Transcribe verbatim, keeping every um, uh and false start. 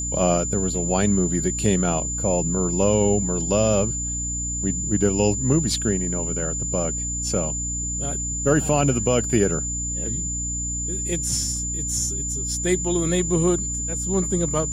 uh, there was a wine movie that came out called Merlot, Merlove. We we did a little movie screening over there at the Bug. So uh, very fond of the Bug Theater. Yeah, it's it's it's a staple of the neighborhood. That's one thing about